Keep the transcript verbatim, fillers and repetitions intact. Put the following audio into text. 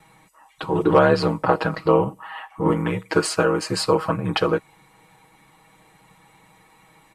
To advise on patent law, we need the services of an intellectual